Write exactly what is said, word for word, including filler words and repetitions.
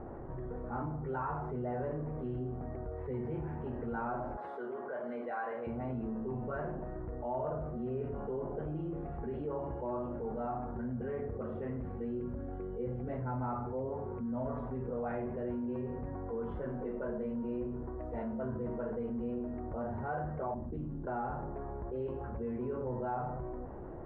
हम class eleventh की physics की क्लास शुरू करने जा रहे हैं यूट्यूब पर, और ये टोटली फ्री ऑफ कॉस्ट होगा, हंड्रेड परसेंट फ्री। इसमें हम आपको नोट्स भी प्रोवाइड करेंगे, क्वेश्चन पेपर देंगे, सैम्पल पेपर देंगे, और हर टॉपिक का एक वीडियो होगा